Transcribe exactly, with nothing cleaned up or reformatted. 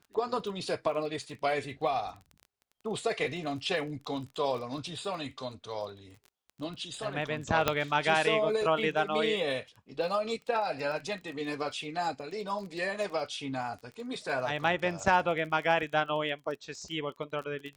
Quando tu mi stai parlando di questi paesi qua, tu sai che lì non c'è un controllo, non ci sono i controlli, non ci Hai sono i mai pensato controlli, che ci magari i sono le controlli da noi... epidemie. Da noi in Italia la gente viene vaccinata, lì non viene vaccinata. Che mi stai a Hai mai raccontare? pensato che magari da noi è un po' eccessivo il controllo dell'igiene?